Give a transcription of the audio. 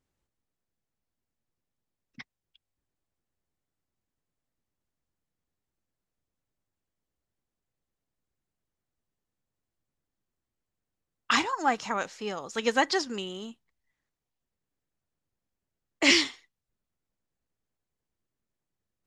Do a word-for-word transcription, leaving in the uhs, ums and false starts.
I don't like how it feels. Like, is that just me?